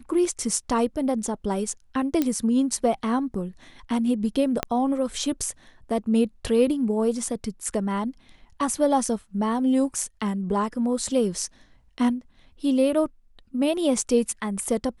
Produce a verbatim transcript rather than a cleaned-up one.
increased his stipend and supplies until his means were ample, and he became the owner of ships that made trading voyages at its command, as well as of Mamluks and blackamoor slaves. And he laid out many estates and set up